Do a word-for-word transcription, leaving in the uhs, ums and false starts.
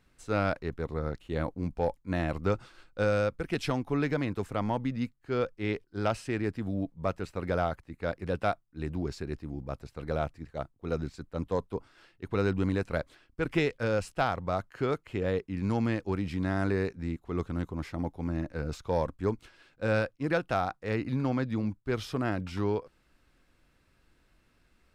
e per chi è un po' nerd, eh, perché c'è un collegamento fra Moby Dick e la serie tv Battlestar Galactica, in realtà le due serie tv Battlestar Galactica, quella del settantotto e quella del duemilatré, perché eh, Starbuck, che è il nome originale di quello che noi conosciamo come eh, Scorpio, eh, in realtà è il nome di un personaggio